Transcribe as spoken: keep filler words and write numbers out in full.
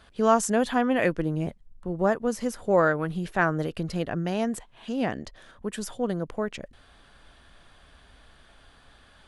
He lost no time in opening it, but what was his horror when he found that it contained a man's hand, which was holding a portrait.